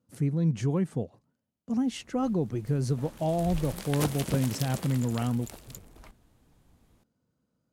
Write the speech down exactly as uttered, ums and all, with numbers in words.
feeling joyful. But I struggle because of all the horrible things happening around the world.